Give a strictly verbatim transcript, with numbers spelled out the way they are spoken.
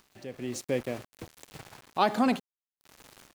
Deputy Speaker. Iconic